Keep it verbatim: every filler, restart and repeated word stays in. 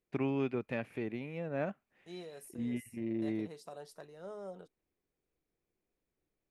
Trudel, tem a feirinha, né? Isso, isso. Tem aquele E restaurante italiano.